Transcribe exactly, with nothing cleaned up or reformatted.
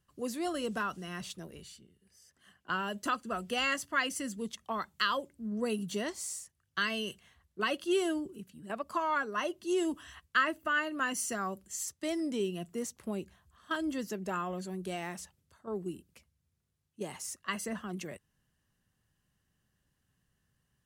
was really about national issues. Uh, talked about gas prices, which are outrageous. I, like you, if you have a car, like you, I find myself spending at this point hundreds of dollars on gas per week. Yes, I said hundred.